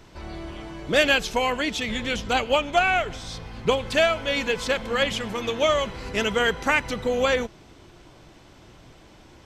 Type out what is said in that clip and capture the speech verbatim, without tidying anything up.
Man, that's far-reaching. You just, that one verse. Don't tell me that separation from the world in a very practical way